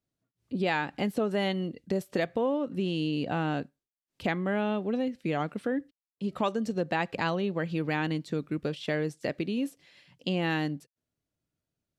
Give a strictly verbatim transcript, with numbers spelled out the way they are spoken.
Yeah. And so then Restrepo, the uh, camera, what are they, videographer? He crawled into the back alley where he ran into a group of sheriff's deputies. And